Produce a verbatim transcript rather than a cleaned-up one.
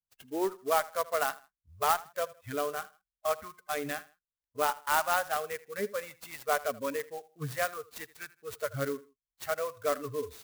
Board वा कपडा, bathtub खेलौना, अटुट ऐना वा आवाज आउने कुनै पनि चीजबाट बनेको उज्यालो चित्रित पुस्तकहरू छनौट गर्नुहोस्।